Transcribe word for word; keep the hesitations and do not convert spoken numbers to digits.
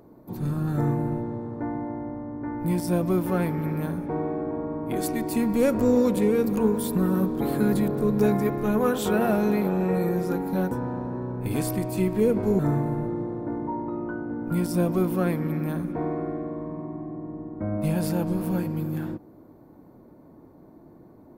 Не забывай меня. Если тебе будет грустно, приходи туда, где провожали мы закат. Если тебе больно, не забывай меня. Не забывай меня.